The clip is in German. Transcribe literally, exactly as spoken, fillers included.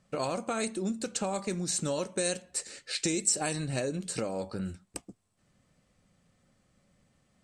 Bei der Arbeit unter Tage muss Norbert stets einen Helm tragen.